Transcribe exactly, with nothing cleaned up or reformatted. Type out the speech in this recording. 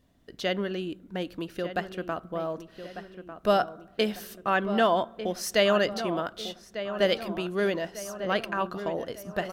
generally make me feel generally better about the world. About but the world. If I'm but not, or stay on it too much, then it can be ruinous. Like alcohol, it's better